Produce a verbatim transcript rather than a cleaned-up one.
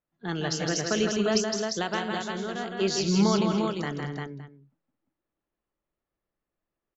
En les seves pel·lícules, la banda sonora és molt important.